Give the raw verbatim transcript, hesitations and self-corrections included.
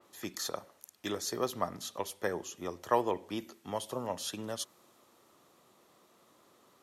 fixa, i les seves mans, els peus i el trau del pit mostren els signes